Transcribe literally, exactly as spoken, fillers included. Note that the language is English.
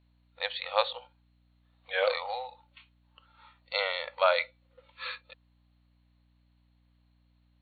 Nipsey Hussle. Yeah. Like, who? And, like,